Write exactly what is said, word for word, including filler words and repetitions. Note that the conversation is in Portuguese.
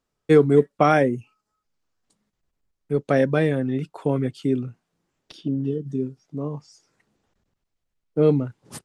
Eu, meu pai, meu pai é baiano, ele come aquilo. Que, meu Deus, nossa, ama.